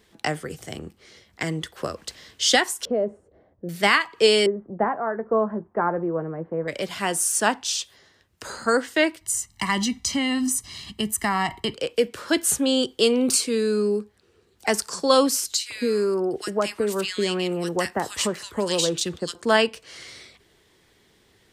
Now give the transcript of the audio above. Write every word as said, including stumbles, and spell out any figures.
everything, end quote. Chef's Kiss, that is, that article has got to be one of my favorite. It has such perfect adjectives. It's got, it, it puts me into as close to what, what they were feeling and what, what that push-pull relationship looked like.